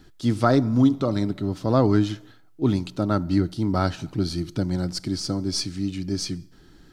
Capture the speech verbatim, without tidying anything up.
que vai muito além do que eu vou falar hoje. O link está na bio aqui embaixo, inclusive também na descrição desse vídeo e desse